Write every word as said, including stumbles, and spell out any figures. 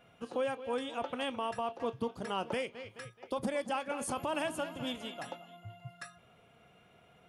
को या कोई अपने माँ बाप को दुख ना दे, तो फिर ये जागरण सफल है संत वीर जी का।